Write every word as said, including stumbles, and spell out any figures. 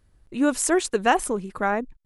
"You have searched the vessel," he cried.